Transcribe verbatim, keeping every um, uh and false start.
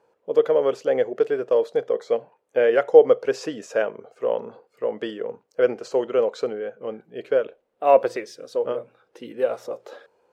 Och då kan man väl slänga ihop ett litet avsnitt också. Eh, jag kommer precis hem från, från bion. Jag vet inte, såg du den också nu i, ikväll? Ja, precis. Jag såg ja. den tidigare. Så att...